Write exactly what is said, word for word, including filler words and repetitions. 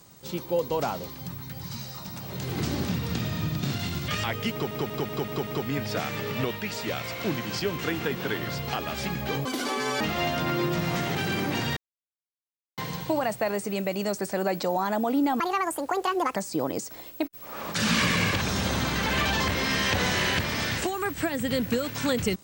Chico Dorado. Aquí com, com, com, com, com, comienza Noticias Univisión treinta y tres a las cinco. Muy buenas tardes y bienvenidos. Les saluda Joana Molina. María Rábago se encuentran de vacaciones. Former President Bill Clinton